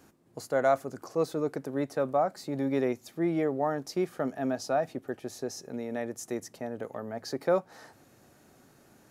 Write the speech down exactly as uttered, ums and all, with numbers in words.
We'll start off with a closer look at the retail box. You do get a three-year warranty from M S I if you purchase this in the United States, Canada, or Mexico.